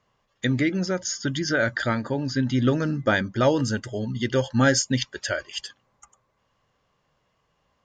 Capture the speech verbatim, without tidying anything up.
Im Gegensatz zu dieser Erkrankung sind die Lungen beim Blauen Syndrom jedoch meist nicht beteiligt.